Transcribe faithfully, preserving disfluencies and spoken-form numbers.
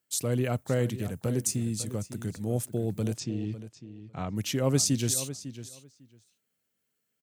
slowly upgrade. You get abilities. You got the good morph ball ability, um, which you obviously just